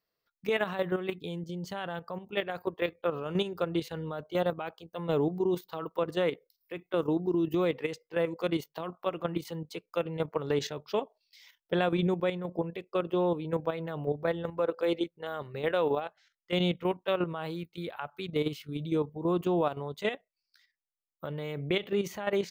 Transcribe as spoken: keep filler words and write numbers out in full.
ગેર hydraulic engine સારા complete આખું tractor running કન્ડિશનમાં ત્યારે બાકી તમે રૂબરૂ સ્થળ પર જઈ ટ્રેક્ટર રૂબરૂ જોઈ ટેસ્ટ ડ્રાઈવ કરી સ્થળ પર કન્ડિશન ચેક કરીને પણ લઈ શકશો. પેલા વિનુભાઈનો કોન્ટેક્ટ કરજો. વિનુભાઈના મોબાઈલ નંબર કઈ રીતના મેળવવા તેની ટોટલ માહિતી આપી દઈશ. વિડીયો પૂરો જોવાનો છે. અને બેટરી સારી